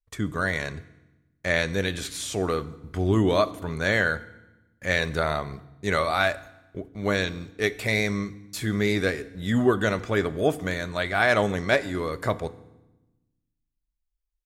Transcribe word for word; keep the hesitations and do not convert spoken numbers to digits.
two grand. And then it just sort of blew up from there. And, um, you know, I, when it came to me that you were going to play the Wolfman, like I had only met you a couple